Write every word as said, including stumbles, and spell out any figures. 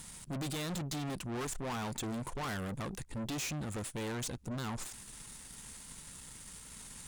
we began to deem it worthwhile to inquire about the condition of affairs at the mouth